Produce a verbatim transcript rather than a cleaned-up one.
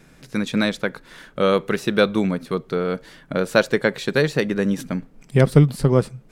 Ты начинаешь так э, про себя думать. Вот, э, Саш, ты как считаешь себя гедонистом? Я абсолютно согласен.